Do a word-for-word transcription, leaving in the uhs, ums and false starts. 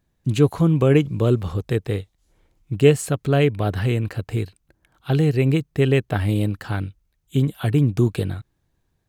ᱡᱚᱠᱷᱚᱱ ᱵᱟᱹᱲᱤᱡ ᱵᱟᱞᱵ ᱦᱚᱛᱮᱛᱮ ᱜᱮᱥ ᱥᱟᱯᱞᱟᱭ ᱵᱟᱫᱷᱟᱭᱮᱱ ᱠᱷᱟᱹᱛᱤᱨ ᱟᱞᱮ ᱨᱮᱸᱜᱮᱡ ᱛᱮᱞᱮ ᱛᱟᱦᱮᱸᱭᱮᱱ ᱠᱷᱟᱱ ᱤᱧ ᱟᱹᱰᱤᱧ ᱫᱩᱠ ᱮᱱᱟ ᱾